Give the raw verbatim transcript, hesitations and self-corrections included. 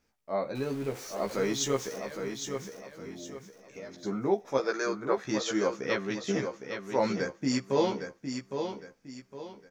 Uh, a little bit of, of a history of of a history of you have to look for the little bit of history of everything from the people, the people, the people.